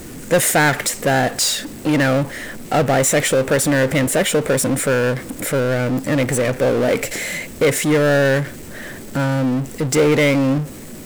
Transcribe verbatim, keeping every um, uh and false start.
the fact that, you know, a bisexual person or a pansexual person, for for um, an example, like if you're um, dating